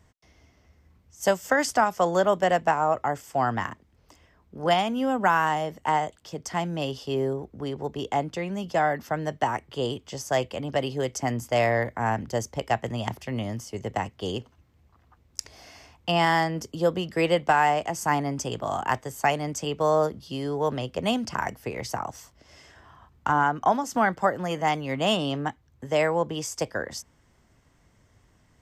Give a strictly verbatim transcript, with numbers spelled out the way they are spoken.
So first off, a little bit about our format. When you arrive at Kid Time Mayhew, we will be entering the yard from the back gate, just like anybody who attends there um, does pick up in the afternoons through the back gate. And you'll be greeted by a sign-in table. At the sign-in table, you will make a name tag for yourself. Um, almost more importantly than your name, there will be stickers.